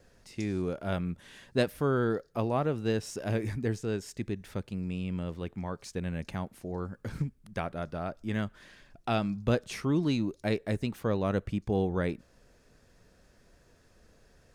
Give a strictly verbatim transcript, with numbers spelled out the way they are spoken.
too, um, that for a lot of this, uh, there's a stupid fucking meme of like Marx didn't account for dot, dot, dot, you know? Um, but truly, I, I think for a lot of people, right,